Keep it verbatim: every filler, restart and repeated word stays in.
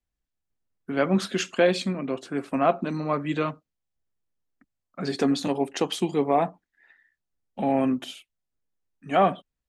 Bewerbungsgesprächen und auch Telefonaten immer mal wieder, als ich damals noch auf Jobsuche war. Und ja,